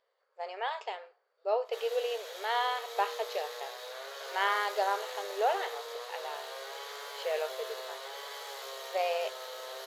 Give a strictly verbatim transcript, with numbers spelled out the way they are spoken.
ואני אומרת להם, בואו תגידו לי מה הפחד שלכם, מה גרם לכם לא לענות על השאלות בדוגמה.